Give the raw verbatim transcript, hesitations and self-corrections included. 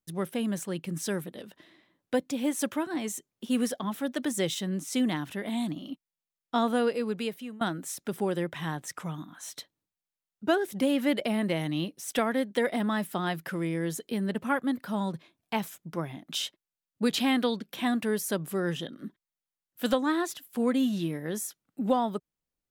were famously conservative, but to his surprise, he was offered the position soon after Annie, although it would be a few months before their paths crossed. Both David and Annie started their M I five careers in the department called F Branch, which handled counter-subversion. For the last forty years, while the